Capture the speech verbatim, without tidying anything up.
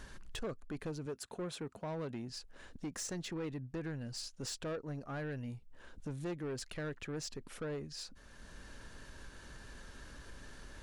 took because of its coarser qualities, the accentuated bitterness, the startling irony, the vigorous characteristic phrase.